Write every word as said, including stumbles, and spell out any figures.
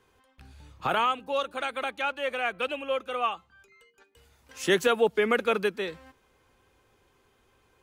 हराम को और खड़ा खड़ा क्या देख रहा है, गदम लोड करवा। शेख साहब वो पेमेंट कर देते।